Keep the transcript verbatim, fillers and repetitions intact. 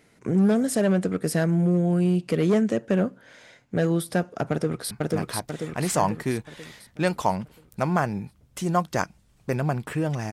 No necesariamente porque sea muy creyente, pero me gusta aparte porque, aparte นะ porque, ครับ aparte อัน porque ที่สองคือเรื่องของน้ำมันที่นอกจากเป็นน้ำมันเครื่องแล้ว